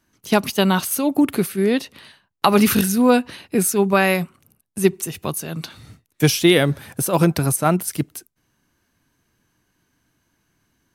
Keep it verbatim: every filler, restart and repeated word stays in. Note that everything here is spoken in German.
Ich habe mich danach so gut gefühlt, aber die Frisur ist so bei siebzig Prozent. Verstehe. Ist auch interessant, es gibt